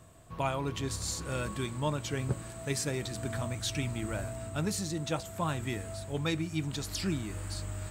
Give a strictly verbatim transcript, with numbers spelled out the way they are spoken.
Biologists uh, doing monitoring, they say it has become extremely rare. And this is in just five years, or maybe even just three years.